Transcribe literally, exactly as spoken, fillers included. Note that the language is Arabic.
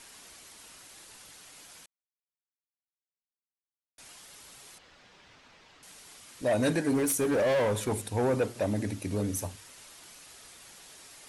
لا، نادي الرجال السري اه شفته، هو ده بتاع ماجد الكدواني صح.